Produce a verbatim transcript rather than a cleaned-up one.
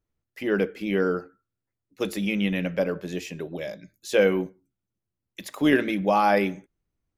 peer-to-peer puts the union in a better position to win. So it's clear to me why